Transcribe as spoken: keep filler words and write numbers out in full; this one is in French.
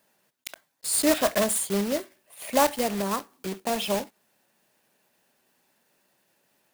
Sur un signe, Flaviana et Pageant.